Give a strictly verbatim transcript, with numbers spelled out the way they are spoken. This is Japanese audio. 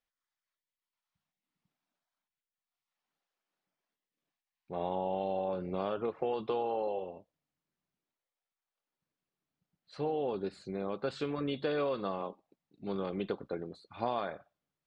ああ、なるほど。そうですね。私も似たようなものは見たことあります。はい。